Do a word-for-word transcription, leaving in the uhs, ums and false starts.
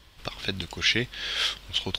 parfaite de cocher. On se retrouve